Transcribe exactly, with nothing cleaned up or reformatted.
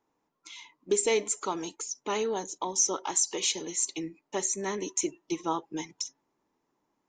Besides comics, Pye was also a specialist in personality development.